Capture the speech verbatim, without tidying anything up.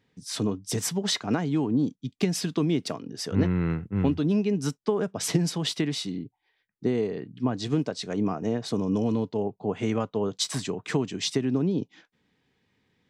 その絶望しかないように一見すると見えちゃうんですよね。うんうん、本当人間ずっとやっぱ戦争してるし、で、まあ、自分たちが今ねそののうのうとこう平和と秩序を享受してるのに